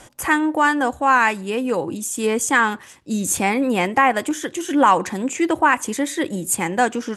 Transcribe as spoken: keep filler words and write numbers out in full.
参观的话，也有一些像以前年代的，就是就是老城区的话，其实是以前的，就是